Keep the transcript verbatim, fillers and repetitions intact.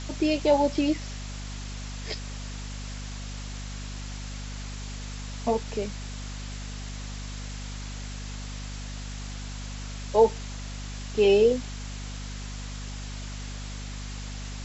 होती है क्या वो चीज? Okay okay.